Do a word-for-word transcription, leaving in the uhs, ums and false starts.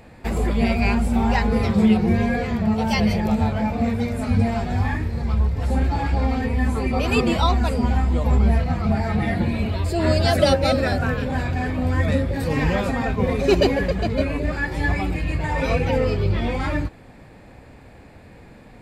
Ikan ini di oven. Suhunya berapa, Mas? Suhunya